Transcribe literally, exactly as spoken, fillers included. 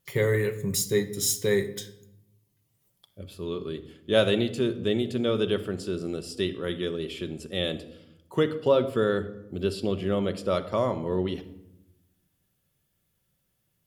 carry it from state to state. Absolutely. Yeah, they need to they need to know the differences in the state regulations. And quick plug for medicinal genomics dot com, where we